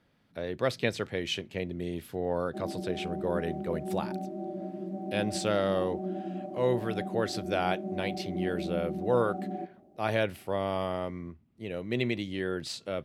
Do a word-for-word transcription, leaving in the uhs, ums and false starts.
A breast cancer patient came to me for a consultation regarding going flat. And so over the course of that nineteen years of work, I had from, you know, many, many years of